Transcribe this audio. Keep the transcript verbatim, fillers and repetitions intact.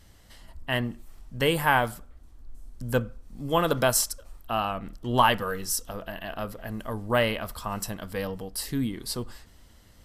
and they have the one of the best um, libraries of, of an array of content available to you. So